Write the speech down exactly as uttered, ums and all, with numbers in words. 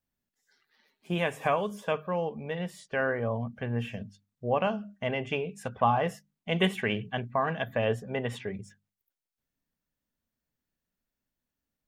He has held several ministerial positions: Water, Energy, Supplies, Industry and Foreign Affairs Ministries.